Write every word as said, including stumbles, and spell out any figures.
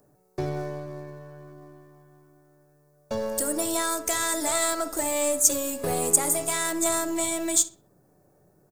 Don't